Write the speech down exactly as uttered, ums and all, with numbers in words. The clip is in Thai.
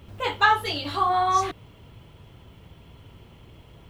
เห็ดปลาสีทอง